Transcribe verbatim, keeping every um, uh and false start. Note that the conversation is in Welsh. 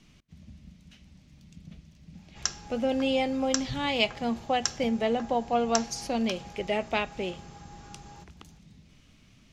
Byddwn ni yn mwynhau ac yn chwerthin fel y bobl welson ni gyda'r babi.